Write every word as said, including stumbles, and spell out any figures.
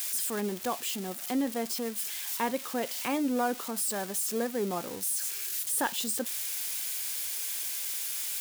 for an adoption of innovative, adequate and low-cost service delivery models, such as the